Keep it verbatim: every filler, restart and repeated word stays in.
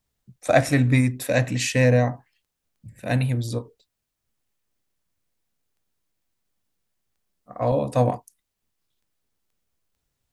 في اكل البيت، في اكل الشارع، في انهي بالظبط؟ اه طبعا.